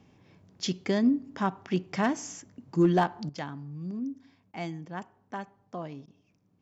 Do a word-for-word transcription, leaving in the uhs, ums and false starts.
Chicken Paprikas Gulab Jamun and Ratatouille